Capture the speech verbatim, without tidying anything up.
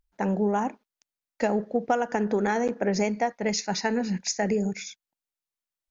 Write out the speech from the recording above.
rectangular que ocupa la cantonada i presenta tres façanes exteriors.